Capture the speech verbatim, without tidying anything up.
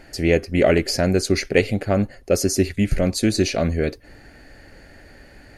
wie Alexander so sprechen kann, dass es sich wie Französisch anhört.